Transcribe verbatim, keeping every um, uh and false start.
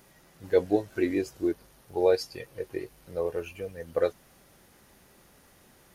Габон приветствует власти этой новорожденной братской страны.